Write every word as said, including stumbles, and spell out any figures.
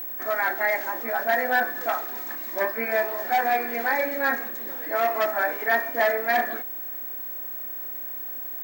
ご覧い橋渡りますと、ご機嫌伺いに参ります。ようこそいらっしゃいます。